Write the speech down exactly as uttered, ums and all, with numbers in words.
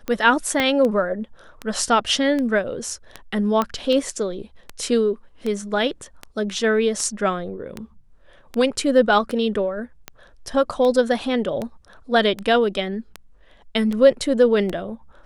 Without saying a word, Rostopchín rose and walked hastily to his light, luxurious drawing room, went to the balcony door, took hold of the handle, let it go again, and went to the window,